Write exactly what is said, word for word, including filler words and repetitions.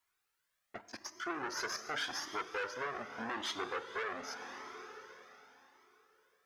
It is truly suspicious that there is no information about brains.